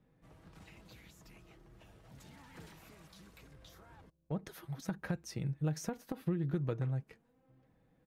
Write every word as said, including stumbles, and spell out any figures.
Interesting. Do you really think you can trap? What the fuck was that cutscene? It like started off really good, but then like